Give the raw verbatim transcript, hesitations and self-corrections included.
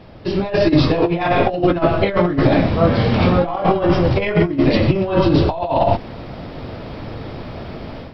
this message that we have to open up everything. God wants everything. He wants us all.